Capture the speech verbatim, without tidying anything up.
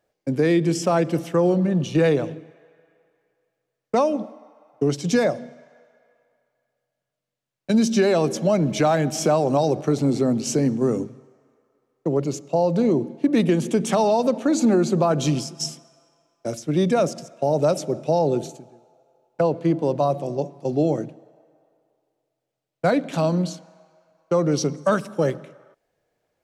and they decide to throw him in jail. So, goes to jail. In this jail, it's one giant cell, and all the prisoners are in the same room. So what does Paul do? He begins to tell all the prisoners about Jesus. That's what he does, because Paul, that's what Paul lives to do. Tell people about the, the Lord. Night comes, so there's an earthquake.